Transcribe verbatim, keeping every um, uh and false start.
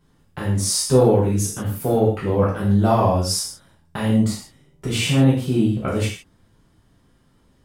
and stories and folklore and laws, and the Shanachie or the